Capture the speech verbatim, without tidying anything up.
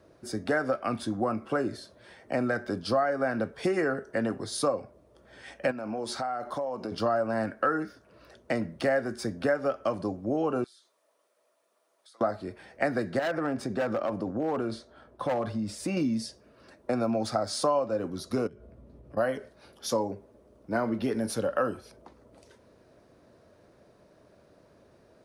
together unto one place, and let the dry land appear, and it was so. And the Most High called the dry land earth, and gathered together of the waters, and the gathering together of the waters called he seas, and the Most High saw that it was good. Right? So now we're getting into the earth.